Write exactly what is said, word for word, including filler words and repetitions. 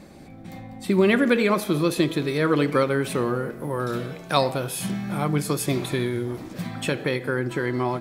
See, when everybody else was listening to the Everly Brothers or, or Elvis, I was listening to Chet Baker and Jerry Mulligan.